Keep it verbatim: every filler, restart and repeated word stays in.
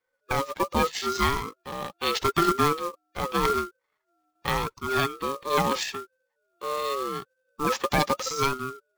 Eu precisei estar terminando agora correndo e hoje o hospital está precisando